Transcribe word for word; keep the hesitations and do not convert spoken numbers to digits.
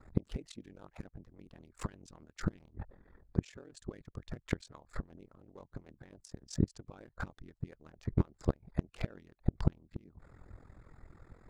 In case you do not happen to meet any friends on the train, the surest way to protect yourself from any unwelcome advances is to buy a copy of The Atlantic Monthly and carry it in plain view.